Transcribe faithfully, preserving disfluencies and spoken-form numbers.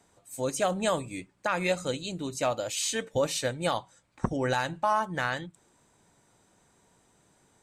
佛教庙宇大约和印度教的湿婆神庙普兰巴南